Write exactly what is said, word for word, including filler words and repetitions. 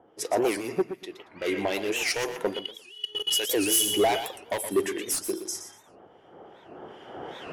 is uninhibited by minor shortcomings such as lack of literary skills.